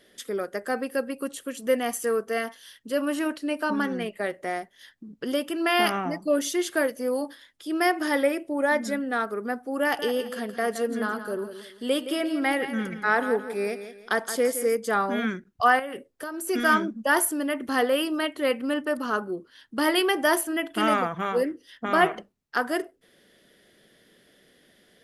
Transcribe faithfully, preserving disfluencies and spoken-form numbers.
मुश्किल होता है। कभी कभी कुछ कुछ दिन ऐसे होते हैं जब मुझे उठने का मन हम्म। नहीं करता है, लेकिन मैं मैं हाँ। कोशिश करती हूँ कि मैं भले ही पूरा जिम हम्म। ना करूँ, मैं पूरा एक घंटा जिम ना करूँ, लेकिन मैं तैयार होके अच्छे से जाऊं, हम्म। और कम से कम हम्म। दस मिनट भले ही मैं ट्रेडमिल पे भागूं, भले ही मैं दस मिनट के लिए हाँ हाँ भागूं, हाँ। बट अगर